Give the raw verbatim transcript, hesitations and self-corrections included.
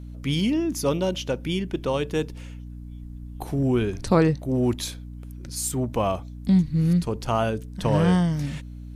stabil, sondern stabil bedeutet cool, toll, gut, super, mhm. total toll. Ah.